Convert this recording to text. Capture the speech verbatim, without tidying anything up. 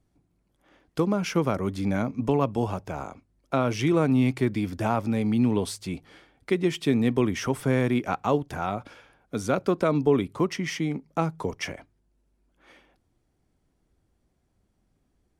Tomášova rodina bola bohatá a žila niekedy v dávnej minulosti, keď ešte neboli šoféry a autá, za to tam boli kočiši a koče.